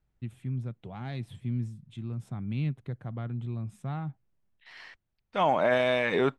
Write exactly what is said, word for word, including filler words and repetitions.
de filmes atuais, filmes de lançamento que acabaram de lançar? Então, é, eu